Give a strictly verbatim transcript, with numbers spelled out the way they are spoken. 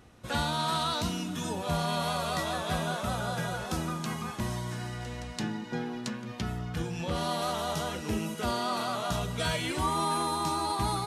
Tumanun ta gayud